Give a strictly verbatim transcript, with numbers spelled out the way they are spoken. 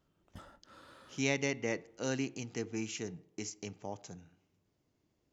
he added that early intervention is important